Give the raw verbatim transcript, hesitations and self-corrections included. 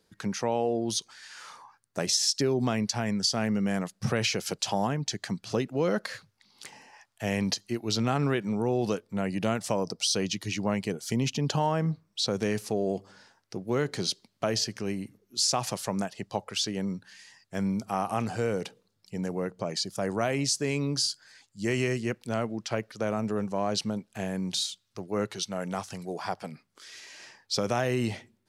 controls. They still maintain the same amount of pressure for time to complete work. And it was an unwritten rule that, no, you don't follow the procedure because you won't get it finished in time. So therefore, the workers basically suffer from that hypocrisy and, and are unheard in their workplace. If they raise things, yeah, yeah, yep, no, we'll take that under advisement, and the workers know nothing will happen. So they